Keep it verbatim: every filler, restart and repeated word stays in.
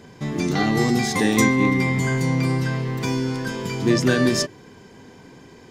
and I wanna stay here. Please let me stay.